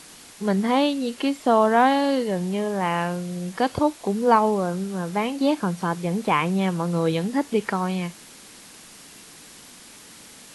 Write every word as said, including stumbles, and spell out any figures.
Mình thấy như cái show đó gần như là kết thúc cũng lâu rồi mà bán vé concert vẫn chạy nha, mọi người vẫn thích đi coi nha.